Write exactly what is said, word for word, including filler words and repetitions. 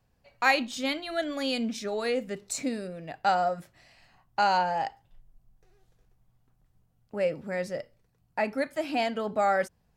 I genuinely enjoy the tune of, uh, wait, where is it? I grip the handlebars,